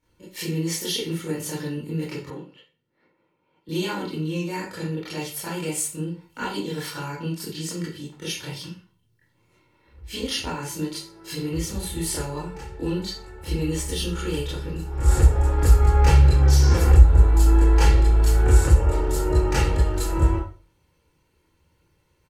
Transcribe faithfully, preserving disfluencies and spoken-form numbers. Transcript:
feministische Influencerinnen im Mittelpunkt. Lea und Emilia können mit gleich zwei Gästen alle ihre Fragen zu diesem Gebiet besprechen. Viel Spaß mit Feminismus süß-sauer und feministischen Creatorinnen.